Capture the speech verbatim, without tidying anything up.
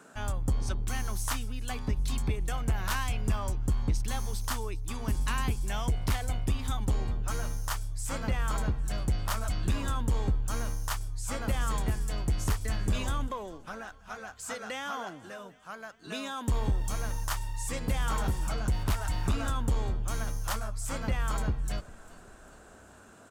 Soprano C, we like to keep it on the high note. It's levels to it, you and I know. Tell them be humble. Sit down. Be humble. Sit down. Be humble. Sit down. Be humble. Sit down. Be humble. Sit down.